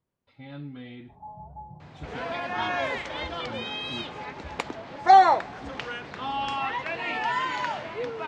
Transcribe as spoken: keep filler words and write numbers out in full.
handmade. Foul!